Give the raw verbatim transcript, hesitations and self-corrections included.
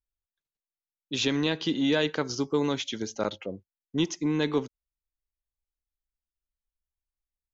Ziemniaki i jajka w zupełności wystarczą. Nic innego w